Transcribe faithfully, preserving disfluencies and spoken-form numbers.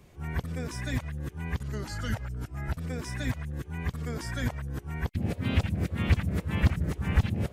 Stay, stay, stay.